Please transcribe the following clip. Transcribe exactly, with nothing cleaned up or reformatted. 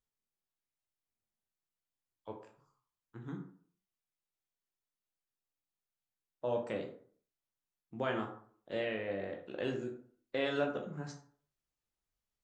Ok. Ujú. Ok. Bueno, eh, el, el,